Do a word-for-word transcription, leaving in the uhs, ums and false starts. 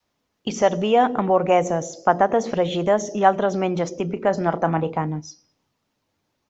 Hi servia hamburgueses, patates fregides i altres menges típiques nord-americanes.